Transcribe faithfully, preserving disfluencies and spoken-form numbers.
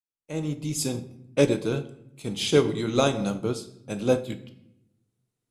Any decent editor can show you line numbers and let you